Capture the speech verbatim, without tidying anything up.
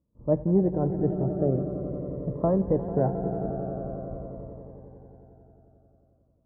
Like music on traditional staves, a time-pitched graph system.